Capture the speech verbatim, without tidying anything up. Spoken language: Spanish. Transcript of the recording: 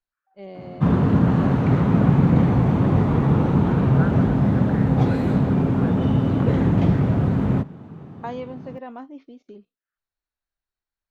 Eh, Ay, yo pensé que era más difícil.